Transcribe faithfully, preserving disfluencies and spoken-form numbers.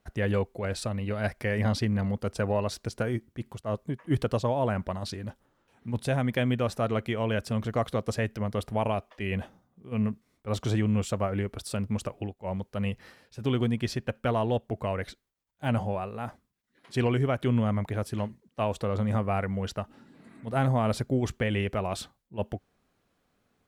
joukkueessa, niin jo ehkä ihan sinne, mutta että se voi olla sitten sitä pikkusta yhtä tasoa alempana siinä. Mutta sehän mikä Middlestadillakin oli, että silloin kun se kaksituhattaseitsemäntoista varattiin, on, pelasiko se junnuissa vai yliopistossa, en nyt muista ulkoa, mutta niin, se tuli kuitenkin sitten pelaa loppukaudeksi N H L. Silloin oli hyvät junnu M M-kisat silloin taustalla, se on ihan väärin muista, mutta N H L se kuusi peliä pelasi loppu